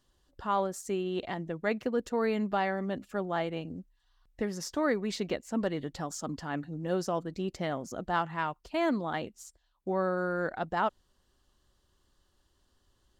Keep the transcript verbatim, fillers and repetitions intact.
policy and the regulatory environment for lighting. There's a story we should get somebody to tell sometime who knows all the details about how can lights were about